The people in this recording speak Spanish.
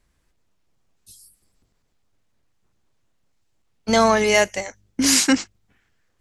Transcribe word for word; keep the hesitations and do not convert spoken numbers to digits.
No, olvídate.